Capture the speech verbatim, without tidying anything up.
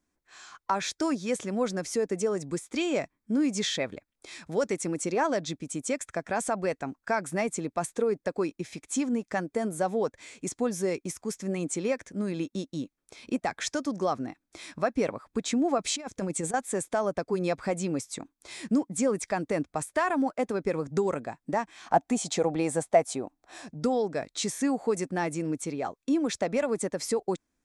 А что, если можно все это делать быстрее, ну и дешевле? Вот эти материалы от джи пи ти-текст как раз об этом. Как, знаете ли, построить такой эффективный контент-завод, используя искусственный интеллект, ну или и и. Итак, что тут главное? Во-первых, почему вообще автоматизация стала такой необходимостью? Ну, делать контент по-старому — это, во-первых, дорого, да, от тысячи рублей за статью. Долго, часы уходят на один материал, и масштабировать это все очень